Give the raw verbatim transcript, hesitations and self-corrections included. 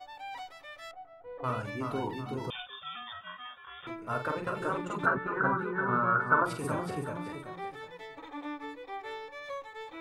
हाँ ये तो ये तो कभी कभी हम जो समझ के समझ के